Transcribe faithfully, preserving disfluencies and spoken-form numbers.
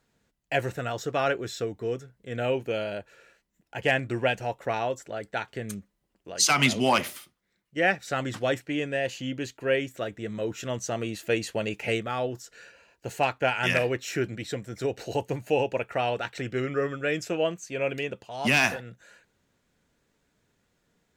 everything else about it was so good. You know, the again the red hot crowd, like that can like Sammy's you know, wife. Yeah, Sammy's wife being there, she was great. Like the emotion on Sammy's face when he came out. The fact that I yeah. know it shouldn't be something to applaud them for, but a crowd actually booing Roman Reigns for once. You know what I mean? The parts yeah. and